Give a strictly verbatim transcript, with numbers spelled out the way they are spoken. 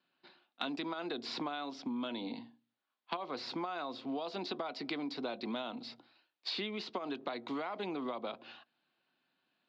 and demanded Smiles' money. However, Smiles wasn't about to give in to their demands. She responded by grabbing the robber